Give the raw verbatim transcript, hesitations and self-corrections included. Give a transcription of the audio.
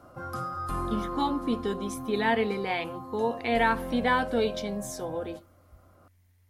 Il compito di stilare l'elenco era affidato ai censori.